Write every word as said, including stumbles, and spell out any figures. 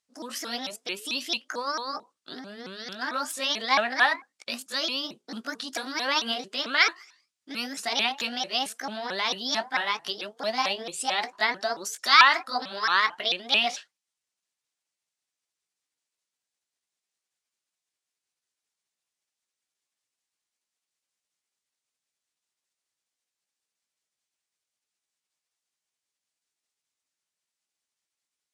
curso en específico, no lo sé, la verdad estoy un poquito nueva en el tema. Me gustaría que me des como la guía para que yo pueda iniciar tanto a buscar como a aprender.